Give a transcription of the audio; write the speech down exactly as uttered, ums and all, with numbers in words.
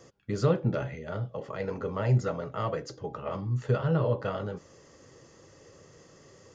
Wir sollten daher auf einem gemeinsamen Arbeitsprogramm für alle Organe